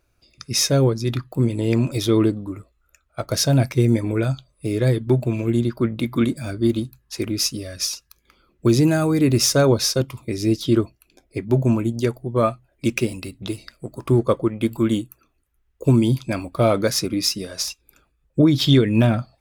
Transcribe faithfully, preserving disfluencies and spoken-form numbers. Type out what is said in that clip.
Essaawa ziri kkumi n'emu ez'olweggulo. Akasana keememula era ebbugumu liri ku diguli abiri Selusiyasi. We zinaaweerera essaawa ssatu ez'ekiro, ebbugumu lijja kuba likendedde okutuuka ku diguli kkumi na mukaaga Selusiyasi. Wiiki yonna